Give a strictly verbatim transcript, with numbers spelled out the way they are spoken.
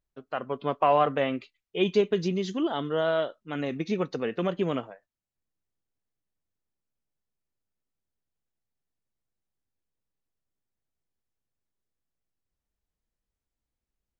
তারপর তোমার power bank, এই টাইপের জিনিসগুলো আমরা মানে বিক্রি করতে পারি। তোমার কি মনে হয়?